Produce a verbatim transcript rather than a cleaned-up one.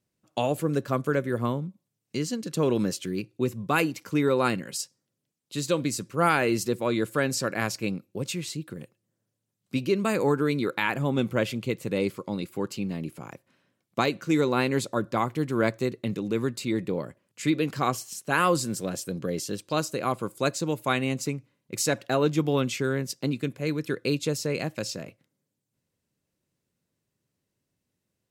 all from the comfort of your home, isn't a total mystery with Byte clear aligners. Just don't be surprised if all your friends start asking, what's your secret? Begin by ordering your at-home impression kit today for only fourteen ninety-five dollars. Byte clear aligners are doctor-directed and delivered to your door. Treatment costs thousands less than braces, plus they offer flexible financing, accept eligible insurance, and you can pay with your H S A F S A.